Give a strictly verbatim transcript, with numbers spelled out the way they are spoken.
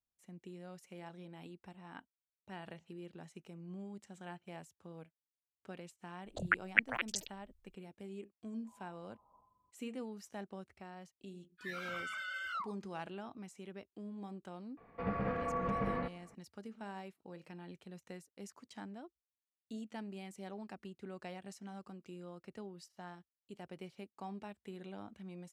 sentido, si hay alguien ahí para, para recibirlo. Así que muchas gracias por, por estar. Y hoy, antes de empezar, te quería pedir un favor. Si te gusta el podcast y quieres puntuarlo, me sirve un montón las puntuaciones en Spotify o el canal que lo estés escuchando. Y también si hay algún capítulo que haya resonado contigo, que te gusta y te apetece compartirlo, también me